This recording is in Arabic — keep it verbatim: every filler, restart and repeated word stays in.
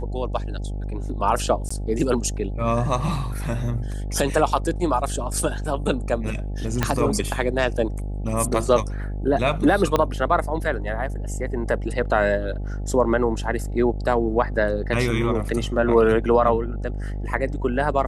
جوه البحر نفسه، لكن ما اعرفش اقف. هي دي بقى المشكله. اه فاهم. فانت لو حطيتني ما اعرفش اقف هفضل مكمل لازم لحد ما اوصل تضبش. حاجه الناحيه الثانيه. اه بالظبط. لا لا لا مش بص بضبش، انا بعرف اعوم فعلا يعني، عارف الاساسيات ان انت اللي هي بتاع سوبر مان ومش عارف ايه وبتاع، وواحده كاتش ايوه يمين ايوه والتاني عرفتها شمال عرفتها ورجل ورا ورجل قدام، الحاجات دي كلها بعرف